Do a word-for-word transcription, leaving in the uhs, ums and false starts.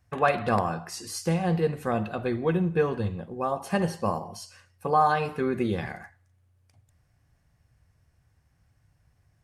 white dogs stand in front of a wooden building while tennis balls fly through the air.